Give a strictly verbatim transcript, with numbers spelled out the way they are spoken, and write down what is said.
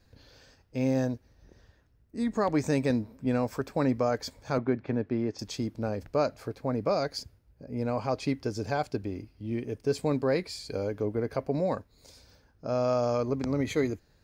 And you're probably thinking, you know, for twenty bucks, how good can it be? It's a cheap knife. But for twenty bucks, you know, how cheap does it have to be? You, if this one breaks, uh, go get a couple more. Uh, let me let me show you the